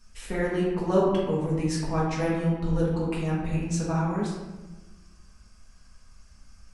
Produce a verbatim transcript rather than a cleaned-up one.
fairly gloat over these quadrennial political campaigns of ours.